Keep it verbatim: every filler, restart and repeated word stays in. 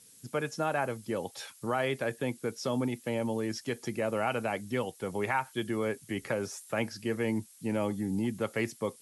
but it's not out of guilt, right? I think that so many families get together out of that guilt of we have to do it because Thanksgiving, you know, you need the Facebook